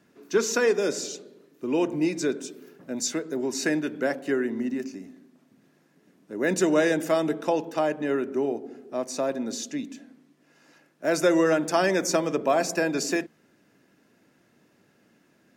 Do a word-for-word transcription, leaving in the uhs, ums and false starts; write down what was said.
Just say this, the Lord needs it, and will send it back here immediately. They went away and found a colt tied near a door outside in the street. As they were untying it, some of the bystanders said,